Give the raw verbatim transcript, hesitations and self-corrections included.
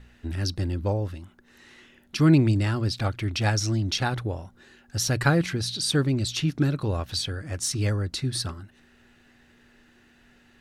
and has been evolving. Joining me now is Doctor Jasleen Chatwal, a psychiatrist serving as Chief Medical Officer at Sierra Tucson.